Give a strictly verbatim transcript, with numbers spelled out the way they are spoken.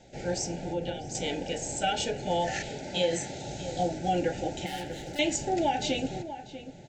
person who adopts him, because Sasha Cole is a wonderful cat. Thanks for watching.